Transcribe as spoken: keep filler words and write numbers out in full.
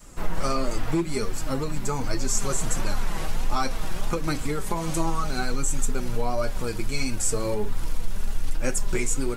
uh, videos. I really don't. I just listen to them. I put my earphones on and I listen to them while I play the game. So that's basically what